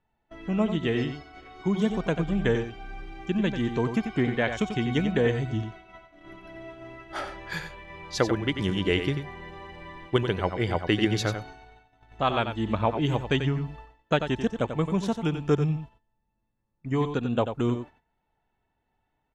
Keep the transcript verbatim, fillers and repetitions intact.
Nó nói gì vậy? Khứu giác của ta có vấn đề? Chính là vì tổ chức truyền đạt xuất hiện vấn đề hay gì? Sao huynh biết nhiều như vậy chứ? Huynh từng học y học Tây Dương sao? Ta làm gì mà học y học Tây Dương? Ta chỉ thích đọc mấy cuốn sách linh tinh, vô tình đọc được.